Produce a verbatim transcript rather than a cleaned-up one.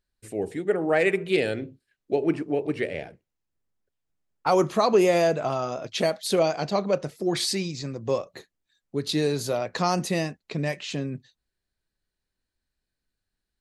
for. If you were going to write it again, what would you what would you add? I would probably add uh, a chapter. So I, I talk about the four C's in the book, which is uh, content, connection,